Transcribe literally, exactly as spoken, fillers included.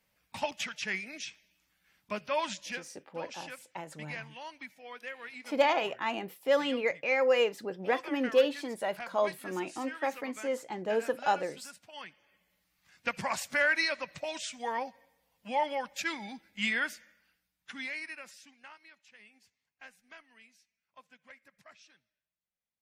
culture change, but those to support those us as well. Long before there were even Today, I am filling your airwaves with recommendations I've culled from my own preferences and those of others. The prosperity of the post-World World War Two years created a tsunami of change as memories of the Great Depression.